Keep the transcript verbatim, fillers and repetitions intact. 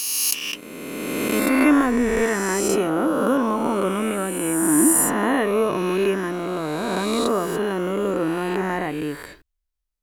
Tuke mag mpira mar tielo, gol mokwongo nomiwa gi Evans, mar ariyo Omondi ema noloyo, bang'e go Wafula noloronwa gi mar adek